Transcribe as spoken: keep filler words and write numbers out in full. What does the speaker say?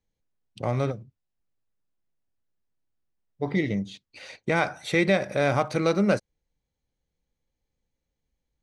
Anladım. Çok ilginç. Ya şeyde e, hatırladım da